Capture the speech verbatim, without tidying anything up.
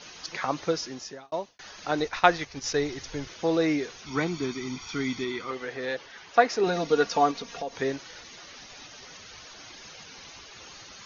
campus in Seattle, and it, as you can see, it's been fully rendered in three D over here. It takes a little bit of time to pop in.